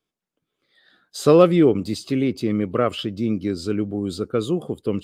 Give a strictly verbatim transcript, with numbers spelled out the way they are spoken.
Соловьем, десятилетиями бравший деньги за любую заказуху, в том